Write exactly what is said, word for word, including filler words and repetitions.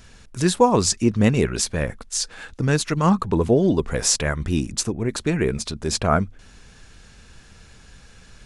This was, in many respects, the most remarkable of all the press stampedes that were experienced at this time.